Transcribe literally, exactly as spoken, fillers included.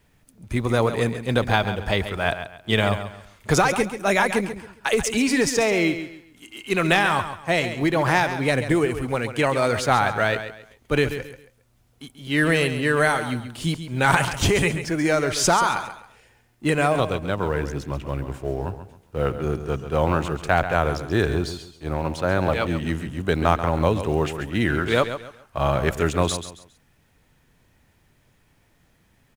people that would end, end up having to pay for that, you know? Because I can, like, I can, it's easy to say, you know, now, hey, we don't have it, we got to do it if we want to get on the other side, right? But if year in, year out, you keep not getting to the other side, you know? No, they've never raised this much money before. The, the, the donors are tapped out as it is, you know what I'm saying? Like, yep. you, you've, you've been knocking on those doors for years. Yep. Uh, if there's no